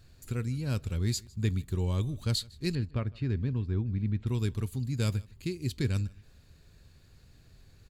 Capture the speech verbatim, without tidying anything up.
Extraería a través de microagujas en el parche de menos de un milímetro de profundidad que esperan